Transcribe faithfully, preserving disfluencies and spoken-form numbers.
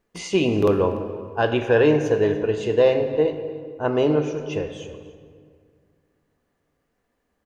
Il singolo, a differenza del precedente, ha meno successo.